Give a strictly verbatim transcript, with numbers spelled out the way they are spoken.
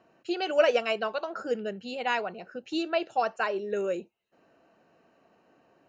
พี่ไม่รู้แหละยังไงน้องก็ต้องคืนเงินพี่ให้ได้วันเนี้ยคือพี่ไม่พอใจเลย